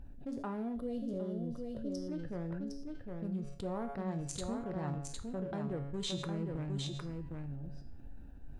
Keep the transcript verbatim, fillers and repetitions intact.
His iron gray hair is crisply curly, and his dark eyes twinkle out from under bushy gray brows.